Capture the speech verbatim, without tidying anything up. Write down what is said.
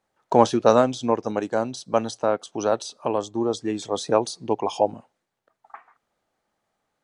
Com a ciutadans nord-americans van estar exposats a les dures lleis racials d'Oklahoma.